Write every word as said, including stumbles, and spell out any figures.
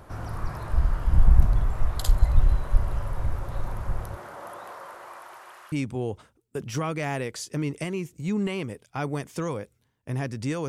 People, drug addicts, I mean, any, you name it, I went through it and had to deal with